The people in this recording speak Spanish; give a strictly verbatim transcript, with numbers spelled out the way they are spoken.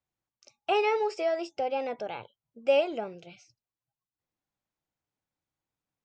en el Museo de Historia Natural de Londres.